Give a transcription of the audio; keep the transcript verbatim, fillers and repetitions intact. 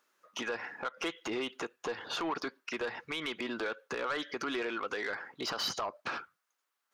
raketiheitjate, suurtükkide, miinipildujate ja väiketulirelvadega, lisas staap.